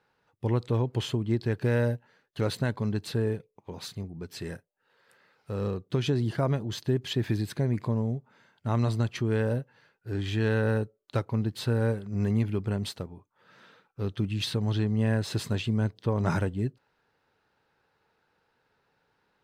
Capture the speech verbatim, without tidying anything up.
podle toho posoudit, jaké tělesné kondici vlastně vůbec je. To, že dýcháme ústy při fyzickém výkonu, nám naznačuje, že ta kondice není v dobrém stavu. Tudíž samozřejmě se snažíme to nahradit.